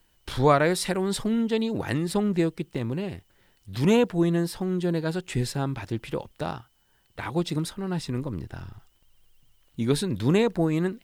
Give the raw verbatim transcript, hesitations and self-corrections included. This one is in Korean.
부활하여 새로운 성전이 완성되었기 때문에 눈에 보이는 성전에 가서 죄사함 받을 필요 없다라고 지금 선언하시는 겁니다. 이것은 눈에 보이는